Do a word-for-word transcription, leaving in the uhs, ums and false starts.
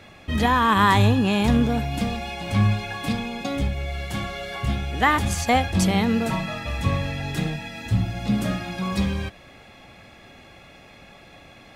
Dying ember, that September.